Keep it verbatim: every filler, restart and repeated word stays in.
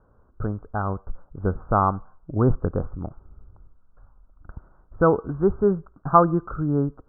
print out the sum with the decimal. So this is how you create